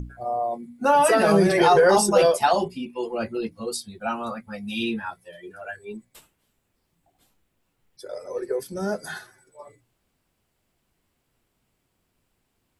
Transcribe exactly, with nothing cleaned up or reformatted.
Um, no, I know. Like, I'll, I'll like tell people who are like really close to me, but I don't want like my name out there. You know what I mean? So I don't know where to go from that.